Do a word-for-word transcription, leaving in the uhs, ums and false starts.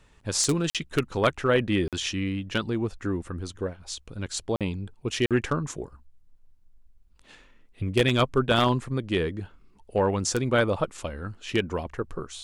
As soon as she could collect her ideas, she gently withdrew from his grasp and explained what she had returned for. In getting up or down from the gig, or when sitting by the hut fire, she had dropped her purse.